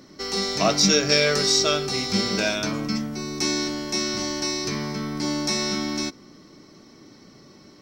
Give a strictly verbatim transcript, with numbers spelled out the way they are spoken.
Lots of hair, a sun beating down.